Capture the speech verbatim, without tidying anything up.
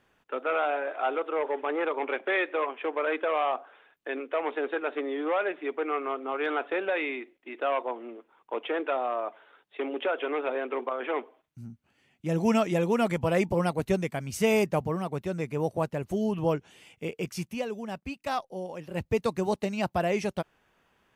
tratar a, al otro compañero con respeto. Yo por ahí estaba, en, estábamos en celdas individuales y después nos no, no abrían la celda y, y estaba con ochenta, cien muchachos, ¿no? Se había entrado un pabellón. Uh-huh. Y alguno, y alguno que por ahí por una cuestión de camiseta o por una cuestión de que vos jugaste al fútbol, eh, ¿existía alguna pica o el respeto que vos tenías para ellos también?